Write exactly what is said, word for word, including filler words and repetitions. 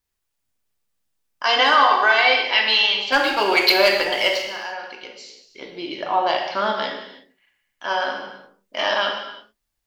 I know, right? I mean, some people would do it, but it's not, I don't think it's, it'd be all that common. Um, yeah.